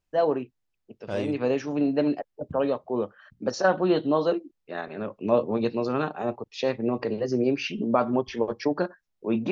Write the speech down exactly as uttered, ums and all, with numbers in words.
دوري. انت ايوه. فاهمني؟ فده اشوف ان ده من اسباب تراجع كولر. بس انا في وجهه نظري، يعني انا ن- وجهه نظري انا انا كنت شايف ان هو كان لازم يمشي من بعد ماتش باتشوكا ويجيب